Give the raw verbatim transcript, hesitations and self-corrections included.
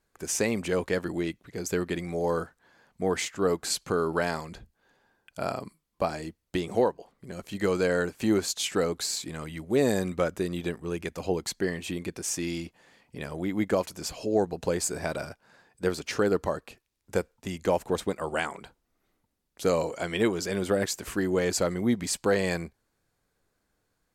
the same joke every week because they were getting more more strokes per round um, by being horrible. You know, if you go there, the fewest strokes, you know, you win, but then you didn't really get the whole experience. You didn't get to see, you know, we, we golfed at this horrible place that had a, there was a trailer park that the golf course went around. So, I mean, it was, and it was right next to the freeway. So, I mean, we'd be spraying